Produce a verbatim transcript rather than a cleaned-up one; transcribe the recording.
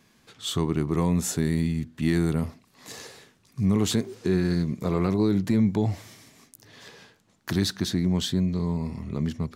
sobre bronce y piedra. No lo sé. Eh, a lo largo del tiempo, ¿crees que seguimos siendo la misma persona?